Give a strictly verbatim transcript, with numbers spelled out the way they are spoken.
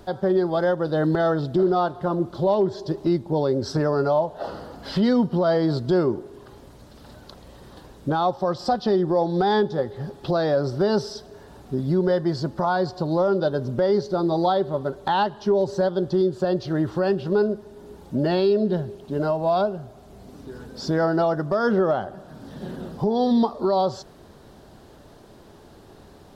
opinion, whatever their merits, do not come close to equaling Cyrano. Few plays do. Now, for such a romantic play as this, you may be surprised to learn that it's based on the life of an actual seventeenth century Frenchman named, do you know what? Cyrano de Bergerac, whom Ross